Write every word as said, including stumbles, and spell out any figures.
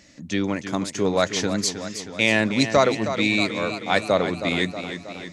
do when it comes to elections. And we thought it would be, or I thought it would be,